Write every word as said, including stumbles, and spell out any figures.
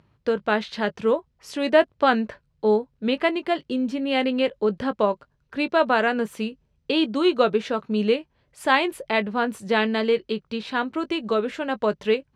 উত্তরপাস ছাত্র শ্রীদত্ত পন্ত ও মেকানিক্যাল ইঞ্জিনিয়ারিংয়ের অধ্যাপক কৃপা বারাণসী এই দুই গবেষক মিলে সায়েন্স অ্যাডভান্স জার্নালের একটি সাম্প্রতিক গবেষণাপত্রে